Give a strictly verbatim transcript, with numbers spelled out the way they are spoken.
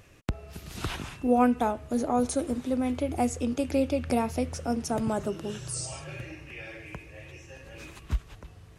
Wanta was also implemented as integrated graphics on some motherboards.